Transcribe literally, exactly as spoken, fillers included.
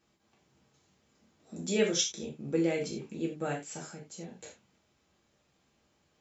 девушки бляди ебаться хотят